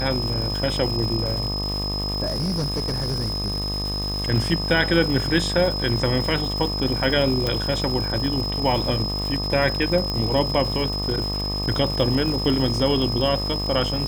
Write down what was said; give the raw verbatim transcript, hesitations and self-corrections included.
الخشب وال تقريبا فاكر حاجه زي كده. كان في بتاع كده بنفرشها، انت ما ينفعش تحط الحاجه الخشب والحديد والطوب على الارض، في بتاع كده مربع بتقعد تكتر منه، كل ما تزود البضاعه تكتر عشان